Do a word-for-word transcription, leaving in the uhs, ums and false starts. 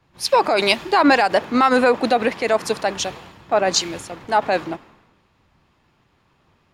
Spokojnie, damy radę. Mamy w Ełku dobrych kierowców, także poradzimy sobie, na pewno.